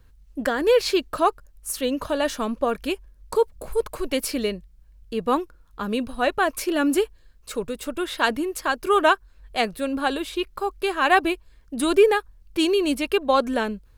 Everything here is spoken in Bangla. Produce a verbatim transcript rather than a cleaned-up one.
গানের শিক্ষক শৃঙ্খলা সম্পর্কে খুব খুঁতখুঁতে ছিলেন এবং আমি ভয় পাচ্ছিলাম যে ছোট ছোট স্বাধীন ছাত্ররা একজন ভাল শিক্ষককে হারাবে যদি না তিনি নিজেকে বদলান।